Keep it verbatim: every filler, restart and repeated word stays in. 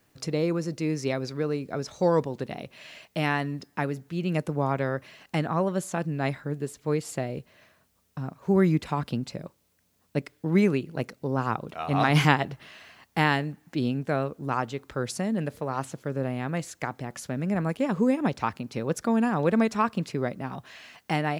Today was a doozy. I was really, I was horrible today. And I was beating at the water. And all of a sudden I heard this voice say, uh, who are you talking to? Like really like loud uh-huh. in my head. And being the logic person and the philosopher that I am, I got back swimming and I'm like, yeah, who am I talking to? What's going on? What am I talking to right now? And I